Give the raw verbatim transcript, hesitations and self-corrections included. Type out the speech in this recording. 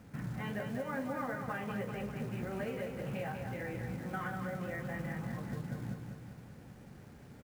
And more and more we're finding that things can be related to chaos theory, non-linear dynamics.